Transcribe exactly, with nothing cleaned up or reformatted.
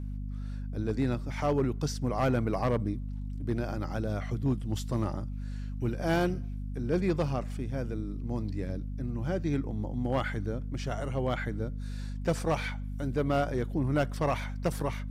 الذين حاولوا يقسموا العالم العربي بناء على حدود مصطنعة. والآن الذي ظهر في هذا المونديال أنه هذه الأمة أمة واحدة، مشاعرها واحدة، تفرح عندما يكون هناك فرح، تفرح